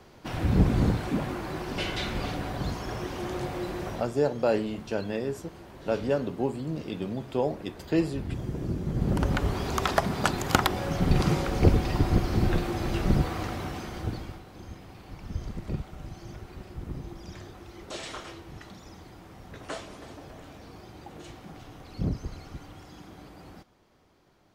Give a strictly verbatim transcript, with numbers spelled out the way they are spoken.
Azerbaïdjanaise, la viande bovine et de mouton est très utilisée.